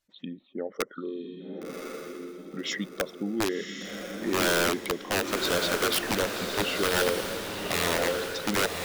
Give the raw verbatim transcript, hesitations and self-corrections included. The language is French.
qui, qui est en fait le, le suite partout, et, et, ouais. et puis après en fait ça, ça bascule un petit peu sur euh, un streamer